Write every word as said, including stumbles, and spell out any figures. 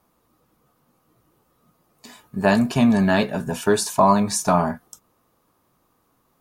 Then came the night of the first falling star.